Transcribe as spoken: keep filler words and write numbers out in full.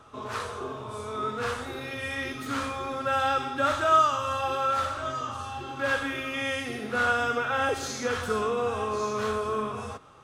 نمیتونم دادار ببینم عشق تو